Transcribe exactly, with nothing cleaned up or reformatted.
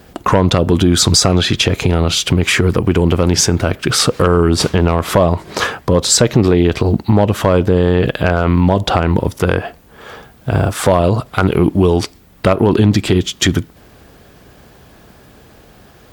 Crontab will do some sanity checking on it to make sure that we don't have any syntax errors in our file. But secondly, it'll modify the um, mod time of the uh, file, and it will that will indicate to the